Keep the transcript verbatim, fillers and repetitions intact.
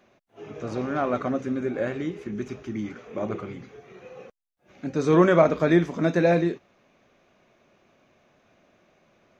انتظرونا على قناة النادي الأهلي في البيت الكبير بعد قليل. انتظروني بعد قليل في قناة الأهلي.